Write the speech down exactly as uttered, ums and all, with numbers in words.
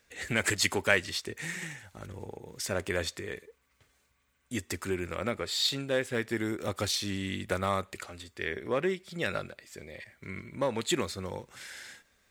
なんか自己開示して、あの、さらけ出して言ってくれるのはなんか信頼されてる証だなって感じて、悪い気にはなんないですよね。うん。まあもちろんその、